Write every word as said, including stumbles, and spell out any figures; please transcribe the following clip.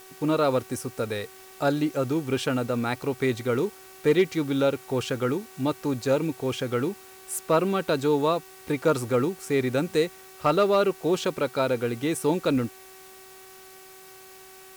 ಪುನರಾವರ್ತಿಸುತ್ತದೆ. ಅಲ್ಲಿ ಅದು ವೃಷಣದ ಮ್ಯಾಕ್ರೋಫೇಜ್ಗಳು, ಪೆರಿಟ್ಯುಬ್ಯುಲರ್ ಕೋಶಗಳು ಮತ್ತು ಜರ್ಮ್ ಕೋಶಗಳು, ಸ್ಪರ್ಮಟಜೋವಾ ಪ್ರಿಕರ್ಸ್ಗಳು ಸೇರಿದಂತೆ ಹಲವಾರು ಕೋಶ ಪ್ರಕಾರಗಳಿಗೆ ಸೋಂಕನ್ನುಂಟು